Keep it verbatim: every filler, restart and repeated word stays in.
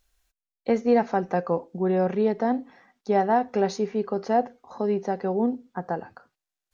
Ez dira faltako gure orrietan jada klasikotzat jo ditzakegun atalak.